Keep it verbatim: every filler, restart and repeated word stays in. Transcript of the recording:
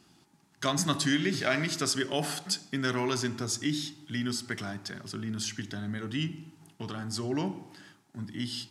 Ganz natürlich eigentlich, dass wir oft in der Rolle sind, dass ich Linus begleite. Also Linus spielt eine Melodie oder ein Solo und ich